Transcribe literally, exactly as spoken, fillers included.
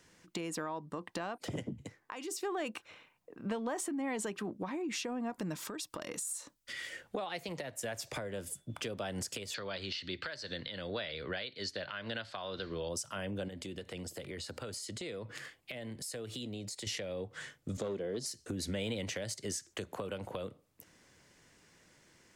Days are all booked up. I just feel like the lesson there is like, why are you showing up in the first place? Well, I think that's that's part of Joe Biden's case for why he should be president in a way, right? Is that I'm going to follow the rules. I'm going to do the things that you're supposed to do. And so he needs to show voters whose main interest is to, quote unquote,